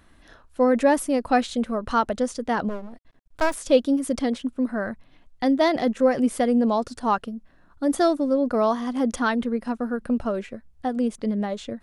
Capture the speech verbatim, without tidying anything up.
for addressing a question to her papa just at that moment, thus taking his attention from her, and then adroitly setting them all to talking, until the little girl had had time to recover her composure, at least in a measure.